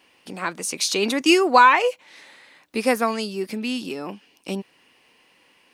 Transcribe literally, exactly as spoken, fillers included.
can have this exchange with you. Why? Because only you can be you. And